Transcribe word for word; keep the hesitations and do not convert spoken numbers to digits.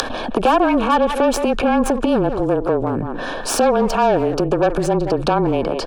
The gathering had at first the appearance of being a political one, so entirely did the representative dominate it.